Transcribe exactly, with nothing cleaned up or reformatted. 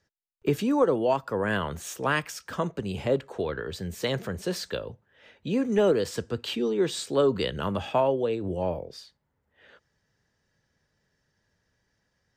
If you were to walk around Slack's company headquarters in San Francisco, you'd notice a peculiar slogan on the hallway walls.